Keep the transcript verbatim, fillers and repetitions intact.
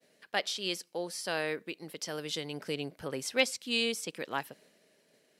But she has also written for television, including Police Rescue, Secret Life of